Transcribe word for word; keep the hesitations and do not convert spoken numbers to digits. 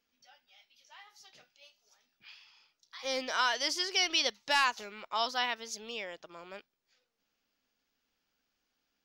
done yet because I have such a big one. I and uh, this is gonna be the bathroom. All I have is a mirror at the moment.